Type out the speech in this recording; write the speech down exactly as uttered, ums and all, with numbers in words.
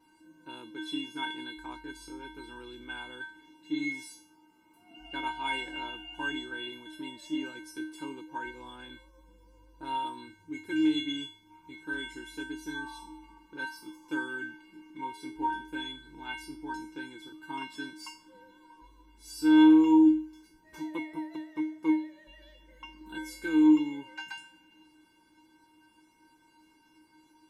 uh, but she's not in a caucus, so that doesn't really matter. She's got a high uh, party rating, which means she likes to toe the party line. Um, we could maybe encourage her citizens, but that's the third most important thing. And the last important thing is her conscience. So, let's go